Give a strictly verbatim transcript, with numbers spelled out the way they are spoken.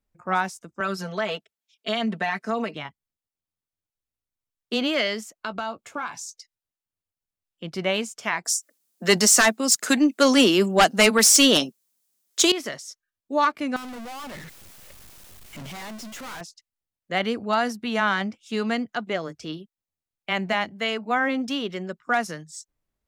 across the frozen lake and back home again. It is about trust. In today's text, the disciples couldn't believe what they were seeing. Jesus walking on the water, and had to trust that it was beyond human ability and that they were indeed in the presence